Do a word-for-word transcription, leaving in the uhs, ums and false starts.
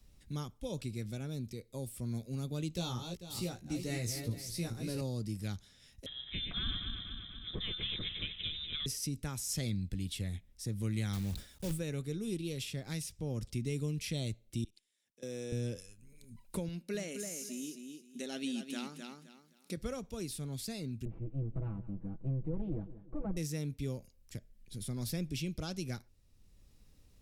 ma pochi che veramente offrono una qualità sia di testo sia melodica, semplice se vogliamo, ovvero che lui riesce a esporti dei concetti eh, complessi della vita, della vita che però poi sono semplici in pratica, in teoria, come ad esempio, cioè sono semplici in pratica